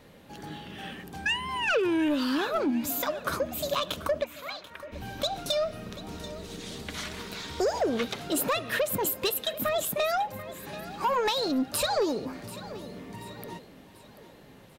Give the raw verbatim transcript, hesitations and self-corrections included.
Mm, so cozy I can go to sleep. Thank you. Ooh, is that Christmas biscuits I smell? Homemade too.